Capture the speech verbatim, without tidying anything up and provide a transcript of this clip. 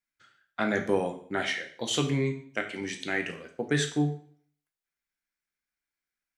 a nebo naše osobní, taky můžete najít dole v popisku.